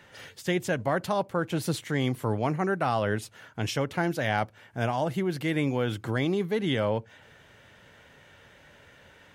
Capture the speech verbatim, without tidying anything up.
states that Bartel purchased the stream for one hundred dollars on Showtime's app, and that all he was getting was grainy video